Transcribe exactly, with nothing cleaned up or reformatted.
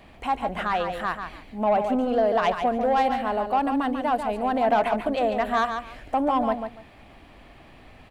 แพทย์แผนไทยค่ะมาไว้ที่นี่เลยหลายคนด้วยนะคะแล้วก็น้ำมันที่เราใช้นวดเนี่ยเราทำขึ้นเองนะคะต้องลองมา